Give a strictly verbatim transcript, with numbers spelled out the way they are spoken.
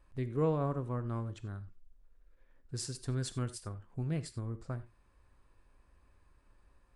They grow out of our knowledge, man. This is to Miss Murdstone, who makes no reply.